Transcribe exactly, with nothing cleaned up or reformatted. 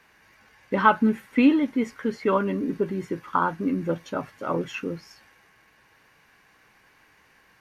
Wir haben viele Diskussionen über diese Fragen im Wirtschaftsausschuss.